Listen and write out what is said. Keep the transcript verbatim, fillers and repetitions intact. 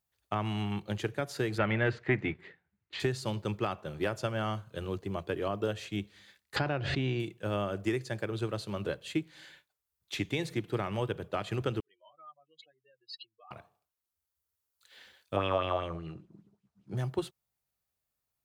Am încercat să examinez critic ce s-a întâmplat în viața mea în ultima perioadă și care ar fi uh, direcția în care Dumnezeu vrea să mă îndrept. Și citind Scriptura în mod repetat și nu pentru prima oară, am ajuns la ideea de schimbare. Uh, mi-am pus